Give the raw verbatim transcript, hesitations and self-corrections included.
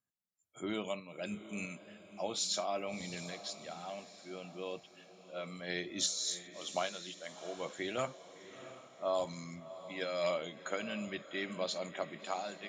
höheren Rentenauszahlungen in den nächsten Jahren führen wird, ähm, ist aus meiner Sicht ein grober Fehler. Ähm, wir können mit dem, was an Kapitaldecke